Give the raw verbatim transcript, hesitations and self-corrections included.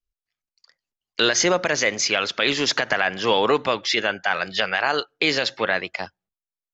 La seva presència als Països Catalans o a Europa occidental en general és esporàdica.